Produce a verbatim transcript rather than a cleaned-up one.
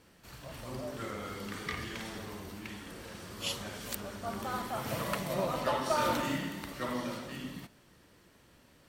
Comme on a dit,